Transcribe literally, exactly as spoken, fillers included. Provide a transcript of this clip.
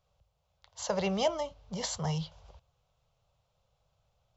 современный дисней